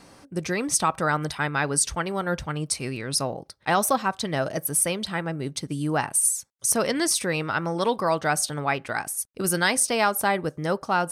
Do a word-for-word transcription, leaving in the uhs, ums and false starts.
The dream stopped around the time I was twenty-one or twenty-two years old. I also have to note it's the same time I moved to the U S. So in this dream, I'm a little girl dressed in a white dress. It was a nice day outside with no clouds